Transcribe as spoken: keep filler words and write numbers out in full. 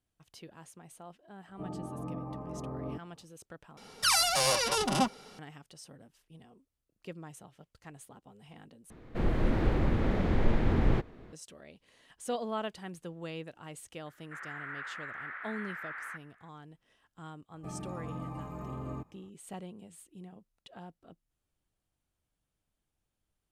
have to ask myself, uh, how much is this giving to my story? How much is this propelling? And I have to sort of, you know, give myself a kind of slap on the hand and the story. So a lot of times the way that I scale things down and make sure that I'm only focusing on um, on the story and that the, the setting is, you know, uh, a